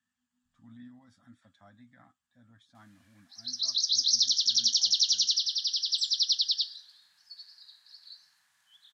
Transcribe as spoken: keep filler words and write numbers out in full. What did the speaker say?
Tullio ist ein Verteidiger, der durch seinen hohen Einsatz und Siegeswillen auffällt.